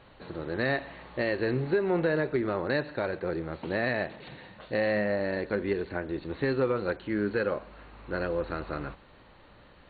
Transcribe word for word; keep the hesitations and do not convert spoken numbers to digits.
ですのでね、えー、全然問題なく今もね、使われておりますね。えー、これ ビーエルさんじゅういち の製造番号がきゅうゼロななごさんさんなな。